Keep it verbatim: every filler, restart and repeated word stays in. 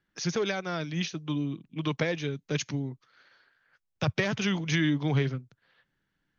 Se você olhar na lista do Ludopedia, tá tipo... Tá perto de, de Gloomhaven.